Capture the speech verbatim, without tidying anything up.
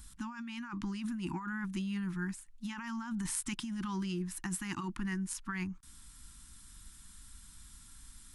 Though I may not believe in the order of the universe, yet I love the sticky little leaves as they open in spring.